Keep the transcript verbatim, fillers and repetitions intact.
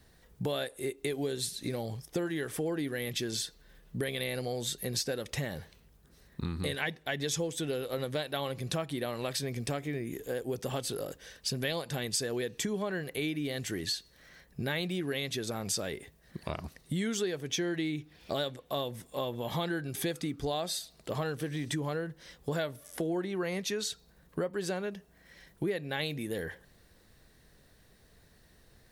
but it, it was, you know, thirty or forty ranches bringing animals instead of ten. Mm-hmm. And I I just hosted a, an event down in Kentucky, down in Lexington, Kentucky, uh, with the Hudson uh, Valentine sale. We had two hundred eighty entries, ninety ranches on site. Wow. Usually a futurity of of, of one hundred fifty plus, one hundred fifty to two hundred, we'll have forty ranches represented. We had ninety there.